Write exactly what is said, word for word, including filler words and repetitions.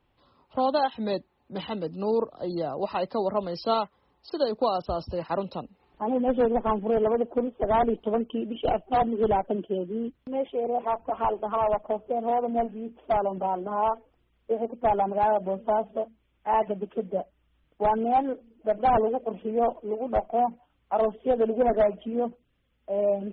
rooda axmed maxamed nuur ayaa waxa ay ka warramaysaa sida ay ku aasaastay xaruntan. أنا ماشي رقم فري لبده كل سجالي تبنكي بيش أفكار مثل عتنكيدي ماشي ريحة كحالتها وكوفين هذا مال بيت سالون بالها يحكي طالع مجال بوساس قاعد بكده ومال قبلها لقوا قرشيو لقوا لقوا الروسية اللي جونا جايجيو